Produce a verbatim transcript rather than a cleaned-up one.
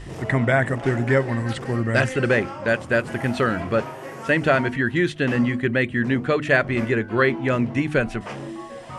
to come back up there to get one of those quarterbacks. That's the debate. That's that's the concern. But same time, if you're Houston and you could make your new coach happy and get a great young defensive